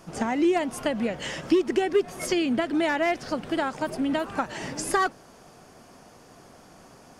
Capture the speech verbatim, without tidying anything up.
ძალიან ცდებიან. დიდგებით წინ და მე არაერთხელ თქვი და ახლაც მინდა ვთქვა.